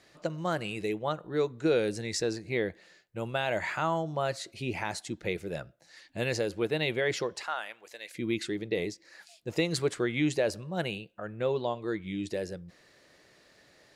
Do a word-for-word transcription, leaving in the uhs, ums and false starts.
the money, they want real goods. And he says here, no matter how much he has to pay for them. And it says, within a very short time, within a few weeks or even days, the things which were used as money are no longer used as a